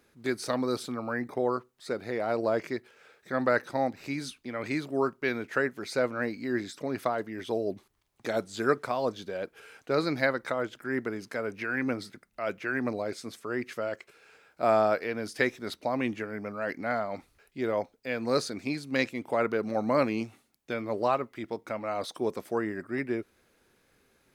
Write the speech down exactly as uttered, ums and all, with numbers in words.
did some of this in the Marine Corps, said, hey, I like it. Come back home. He's, you know, he's worked, been in the trade for seven or eight years. He's twenty-five years old, got zero college debt, doesn't have a college degree, but he's got a journeyman's uh, journeyman license for H V A C, uh, and is taking his plumbing journeyman right now, you know, and listen, he's making quite a bit more money than a lot of people coming out of school with a four-year degree do.